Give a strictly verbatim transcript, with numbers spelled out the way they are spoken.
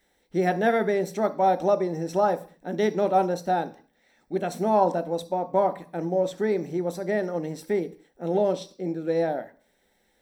He had never been struck by a club in his life and did not understand. With a snarl that was bark and more scream, he was again on his feet and launched into the air.